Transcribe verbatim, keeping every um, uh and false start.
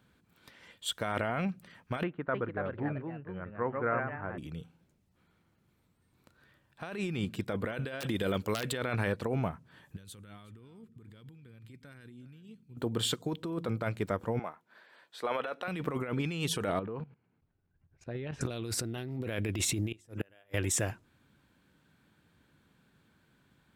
Sekarang, mari kita bergabung dengan program hari ini. Hari ini kita berada di dalam pelajaran Hayat Roma, dan Saudara Aldo bergabung dengan kita hari ini untuk bersekutu tentang kitab Roma. Selamat datang di program ini, Saudara Aldo. Saya selalu senang berada di sini, Saudara Elisa.